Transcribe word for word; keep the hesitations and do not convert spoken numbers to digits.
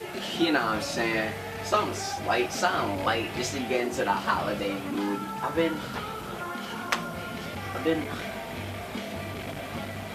You know what I'm saying? Something slight, something light, just to get into the holiday mood. I've been, I've been.